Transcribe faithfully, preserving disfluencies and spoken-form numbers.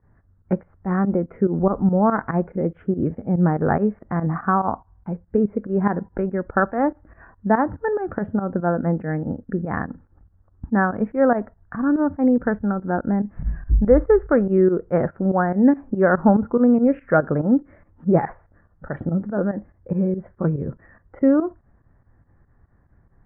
expanded to what more I could achieve in my life and how I basically had a bigger purpose, that's when my personal development journey began. Now, if you're like, I don't know if I need personal development, this is for you if, one, you're homeschooling and you're struggling. Yes, personal development is for you. Two,